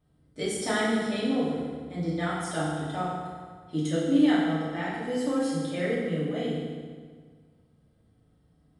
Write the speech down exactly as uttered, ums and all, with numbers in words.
This time he came over and did not stop to talk. He took me up on the back of his horse and carried me away.